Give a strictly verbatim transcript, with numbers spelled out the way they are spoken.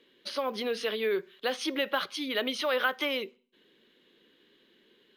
Sans Dino sérieux, la cible est partie, la mission est ratée.